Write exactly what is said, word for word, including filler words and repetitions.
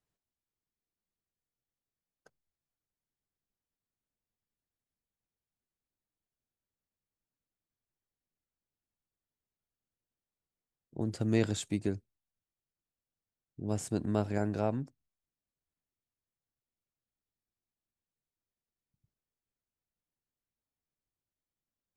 Unter Meeresspiegel. Was mit dem Marianengraben?